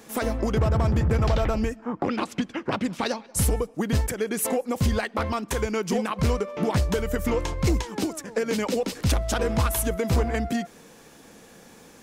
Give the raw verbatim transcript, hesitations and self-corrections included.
Fire, who the bad man beat, they no better than me. Gonna spit, rapid fire. Sub with it, telescope. No feel like Batman telling a joke. In a blood, white belly fi float. Put L in the hope. Capture them, mass, save them when M P.